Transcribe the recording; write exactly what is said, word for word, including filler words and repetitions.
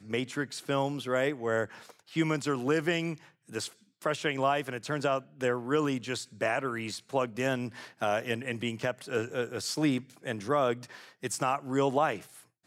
Matrix films, right? Where humans are living this frustrating life, and it turns out they're really just batteries plugged in uh, and, and being kept uh, asleep and drugged. It's not real life.